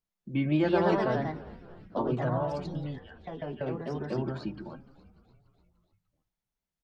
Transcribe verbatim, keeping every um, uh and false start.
Bi mila eta hamaikan, hogeita hamabost milioi euro zituen.